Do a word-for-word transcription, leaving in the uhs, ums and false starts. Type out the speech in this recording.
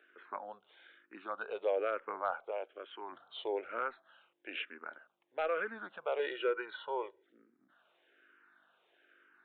و اون ایجاد عدالت و وحدت و صلح صلح هست پیش میبره. مراحلی رو که برای ایجاد این صلح